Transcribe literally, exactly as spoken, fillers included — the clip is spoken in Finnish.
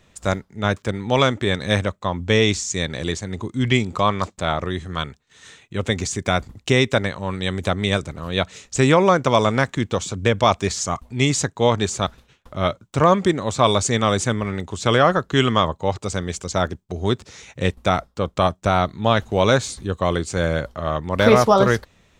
näiden molempien ehdokkaan beissien, eli sen niin kuin ydinkannattajaryhmän jotenkin sitä, että keitä ne on ja mitä mieltä ne on. Ja se jollain tavalla näkyy tuossa debatissa niissä kohdissa. Trumpin osalla siinä oli semmoinen, niin kuin, se oli aika kylmäävä kohta se, mistä säkin puhuit, että tota, tämä Mike Wallace, joka oli se uh, moderaattori,